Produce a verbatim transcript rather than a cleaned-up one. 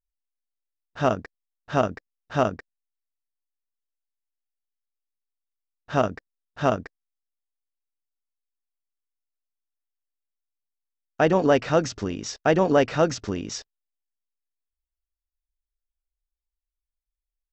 hug, hug, hug, hug, hug. I don't like hugs, please. I don't like hugs, please.